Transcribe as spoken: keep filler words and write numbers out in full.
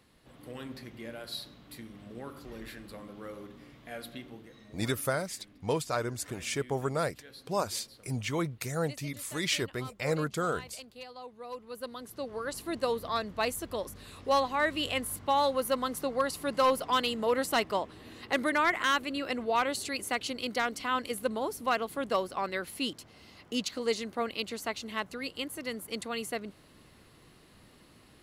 going to get us to more collisions on the road as people get more. Need it fast? Most items can ship overnight. Plus, enjoy guaranteed free shipping and returns. And K L O Road was amongst the worst for those on bicycles, while Harvey and Spall was amongst the worst for those on a motorcycle. And Bernard Avenue and Water Street section in downtown is the most vital for those on their feet. Each collision-prone intersection had three incidents in twenty seventeen.